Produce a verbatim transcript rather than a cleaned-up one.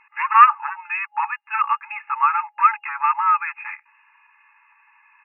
વિવાહ હોમને પવિત્ર અગ્નિ સમારંભ પણ કહેવામાં આવે છે.